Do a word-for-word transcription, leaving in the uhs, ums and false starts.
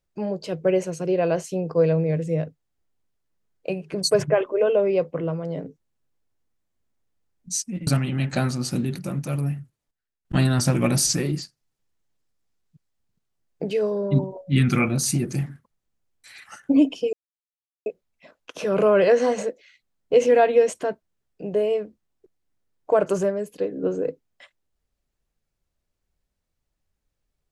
mucha pereza salir a las cinco de la universidad. Eh, que, pues cálculo lo veía por la mañana. Sí, pues a mí me cansa salir tan tarde. Mañana salgo a las seis y, Yo, y entro a las siete. qué, qué horror. O sea, ese, ese horario está de cuarto semestre, no sé.